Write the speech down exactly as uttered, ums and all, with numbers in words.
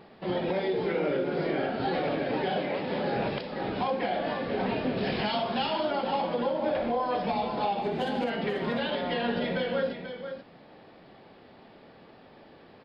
Way good. Okay. Now, now we're going to talk a little bit more about uh, potential energy. Kinetic energy.